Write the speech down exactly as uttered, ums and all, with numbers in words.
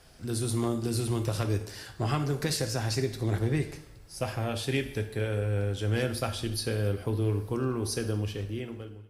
لزوز لزوز منتخبات. محمد مكشر صحة شريبتكم، مرحبا بك. صحة شريبتك جمال، وصحة شريبة الحضور الكل والسادة المشاهدين.